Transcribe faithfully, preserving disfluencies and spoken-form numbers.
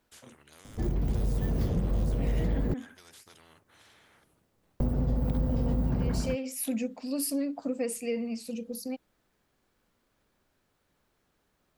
Formula arkadaşlarıma. Ee, Şey sucuklusunu kuru fasulyenin sucuklusunu